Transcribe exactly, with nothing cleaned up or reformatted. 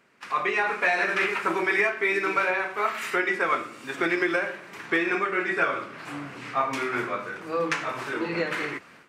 अभी यहाँ पे पैरेग्राफ देखिए सबको मिल गया, पेज नंबर है आपका ट्वेंटी सेवन, जिसको नहीं मिल रहा है पेज नंबर ट्वेंटी सेवन आपको मेरे पास है, आपसे